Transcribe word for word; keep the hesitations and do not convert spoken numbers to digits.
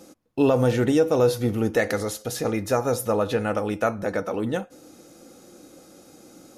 La majoria de les biblioteques especialitzades de la Generalitat de Catalunya